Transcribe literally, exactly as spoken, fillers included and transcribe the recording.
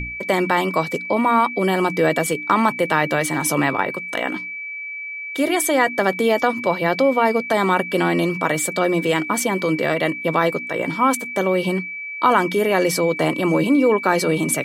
eteenpäin kohti omaa unelmatyötäsi ammattitaitoisena somevaikuttajana. Kirjassa jaettava tieto pohjautuu vaikuttajamarkkinoinnin parissa toimivien asiantuntijoiden ja vaikuttajien haastatteluihin, alan kirjallisuuteen ja muihin julkaisuihin sekä